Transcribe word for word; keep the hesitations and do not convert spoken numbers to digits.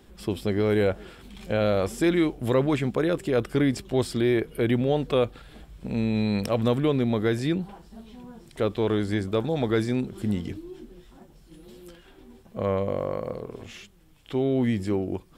собственно говоря, с целью в рабочем порядке открыть после ремонта обновленный магазин, который здесь давно, магазин книги. Что увидел